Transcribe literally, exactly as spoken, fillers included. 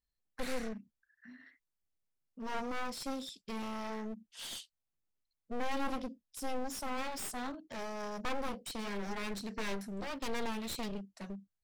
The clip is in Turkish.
Valla şey, eee nerelere gittiğimi sorarsan eee, ben de hep şey yani öğrencilik hayatımda genel öyle şey gittim.